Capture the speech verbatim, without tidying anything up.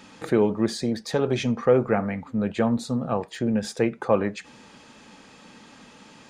Fairfield receives television programming from the Johnson Altoona State College.